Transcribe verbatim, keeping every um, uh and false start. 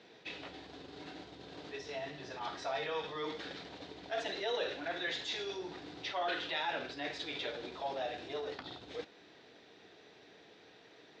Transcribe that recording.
This end is an oxidal group. That's an ylid. Whenever there's two charged atoms next to each other, we call that an ylid.